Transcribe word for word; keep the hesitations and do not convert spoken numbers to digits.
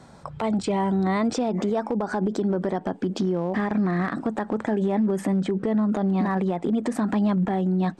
kepanjangan, jadi aku bakal bikin beberapa video karena aku takut kalian bosan juga nontonnya. Nah lihat ini tuh sampahnya banyak